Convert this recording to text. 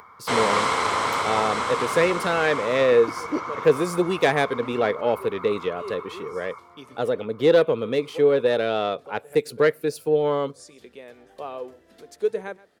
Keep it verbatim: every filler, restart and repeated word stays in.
this morning. Um, at the same time as, because this is the week I happen to be like off of the day job type of shit, right? I was like, I'm gonna get up, I'm gonna make sure that uh I fix breakfast for him. It's good to have